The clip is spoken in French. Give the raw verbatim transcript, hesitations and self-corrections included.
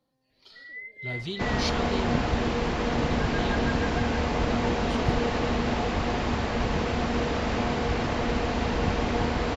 La ville de Chardé.